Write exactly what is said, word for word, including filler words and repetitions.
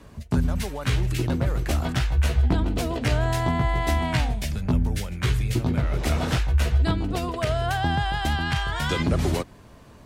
The number one movie in America. Number one. The number one movie in America. Number one. The number one.